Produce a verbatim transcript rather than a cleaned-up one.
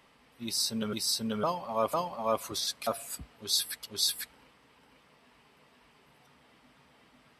Yesnemmer ɣef usefk.